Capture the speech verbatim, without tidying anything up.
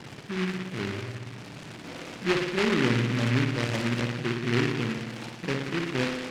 The Australian Mammillaria Association says it was